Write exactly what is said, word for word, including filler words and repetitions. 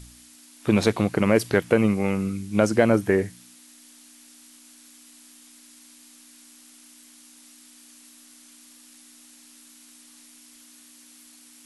pues no sé, como que no me despierta ningunas ganas de...